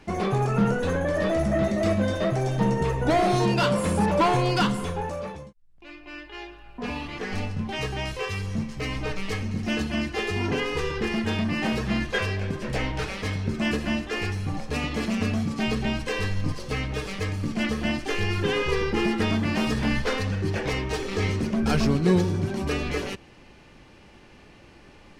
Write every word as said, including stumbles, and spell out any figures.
Congas, congas. À genoux.